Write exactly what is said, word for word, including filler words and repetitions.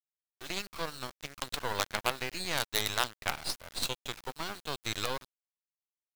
Lincoln incontrò la cavalleria dei Lancaster sotto il comando di Lord